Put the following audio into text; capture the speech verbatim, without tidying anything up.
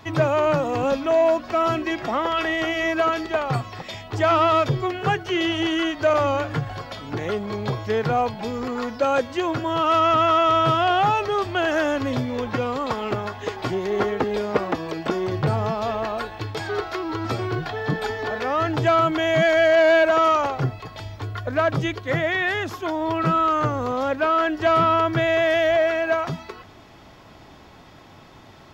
लोकां दी भाणे रांझा चाक मजीदा मैनू ते रब दा जुमान मैं नहीं जाना खेड़ियां दे नाल रांझा मेरा रज के सोना रांझा मेरा